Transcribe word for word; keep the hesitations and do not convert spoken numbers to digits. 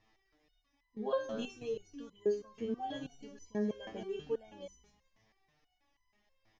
Walt Disney Studios confirmó la distribución de la película en el cine.